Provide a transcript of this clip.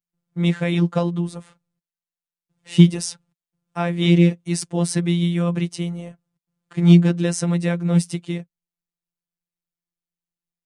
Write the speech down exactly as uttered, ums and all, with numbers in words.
Михаил Колдузов. Фидес. О вере и способе ее обретения. Книга для самодиагностики.